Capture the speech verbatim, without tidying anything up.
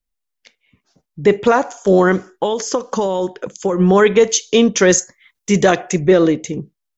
The platform also called for mortgage interest deductibility.